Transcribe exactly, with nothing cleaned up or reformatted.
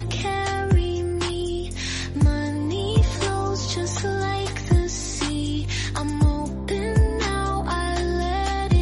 carry me. Money flows just like the sea. I'm open.